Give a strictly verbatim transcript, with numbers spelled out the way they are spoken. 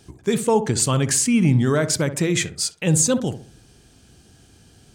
They focus on exceeding your expectations and simple.